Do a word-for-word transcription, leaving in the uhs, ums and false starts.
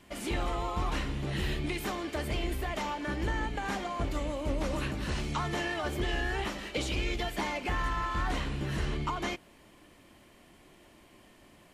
Ez jó, viszont az én szerelmem nem eladó. A nő az nő, és így az egál.